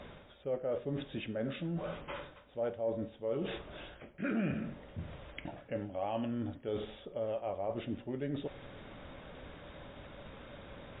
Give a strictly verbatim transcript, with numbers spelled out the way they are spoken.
circa fünfzig Menschen zweitausendzwölf im Rahmen des äh, arabischen Frühlings.